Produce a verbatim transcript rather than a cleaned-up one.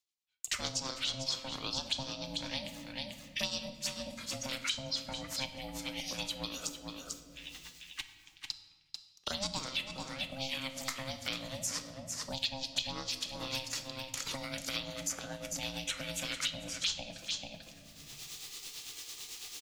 Transactions from visiting transactions from we have current balance, we can calculate current balance of daily transactions.